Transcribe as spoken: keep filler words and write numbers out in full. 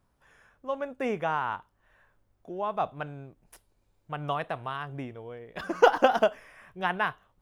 โรแมนติกอ่ะกูว่าแบบมันมันน้อยแต่มากดีนะเว้ยงั้นน่ะ